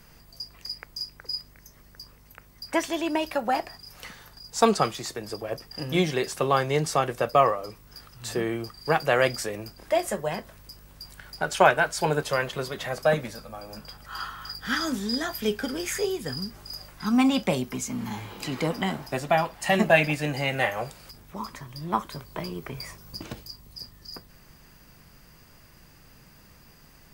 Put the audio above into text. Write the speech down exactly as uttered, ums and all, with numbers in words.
Does Lily make a web? Sometimes she spins a web. Mm. Usually it's to line the inside of their burrow mm. to wrap their eggs in. There's a web. That's right. That's one of the tarantulas which has babies at the moment. How lovely. Could we see them? How many babies in there? You don't know. There's about ten babies in here now. What a lot of babies.